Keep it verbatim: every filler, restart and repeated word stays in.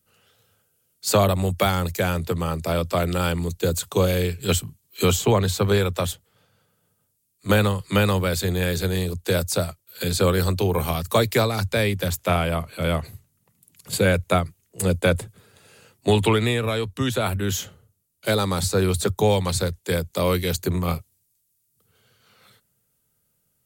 saada mun pään kääntymään tai jotain näin, mutta tiedätkö, kun ei, jos, jos suonissa virtas meno, menovesi, niin ei se niin kuin, tiedätkö, ei se ole ihan turhaa. Että kaikkia lähtee itsestään ja, ja, ja se, että, että, että mulla tuli niin raju pysähdys elämässä just se koomasetti, että oikeasti mä